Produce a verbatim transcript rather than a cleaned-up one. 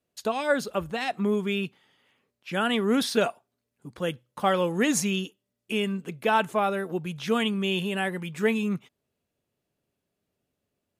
Stars of that movie, Johnny Russo, who played Carlo Rizzi in The Godfather, will be joining me. He and I are going to be drinking